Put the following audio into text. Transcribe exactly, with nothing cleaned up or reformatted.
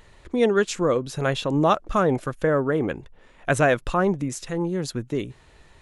Put me in rich robes, and I shall not pine for fair raiment, as I have pined these ten years with thee.